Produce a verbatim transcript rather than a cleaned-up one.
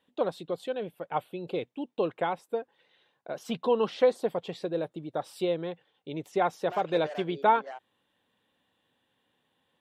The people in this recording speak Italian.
tutta la situazione affinché tutto il cast eh, si conoscesse, facesse delle attività assieme, iniziasse a fare delle attività